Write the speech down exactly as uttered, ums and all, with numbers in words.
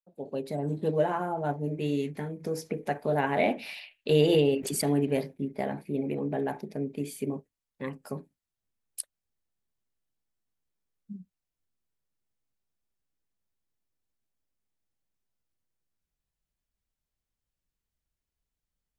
Poi c'era mi volava, quindi tanto spettacolare e ci siamo divertite alla fine, abbiamo ballato tantissimo. Ecco.